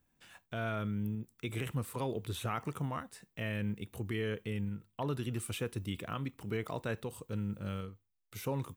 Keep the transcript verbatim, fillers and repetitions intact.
Um, ik richt me vooral op de zakelijke markt. En ik probeer in alle drie de facetten die ik aanbied, probeer ik altijd toch een uh, persoonlijke